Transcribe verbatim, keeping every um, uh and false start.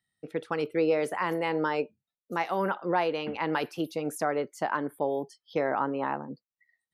for twenty-three years. And then my, my own writing and my teaching started to unfold here on the island.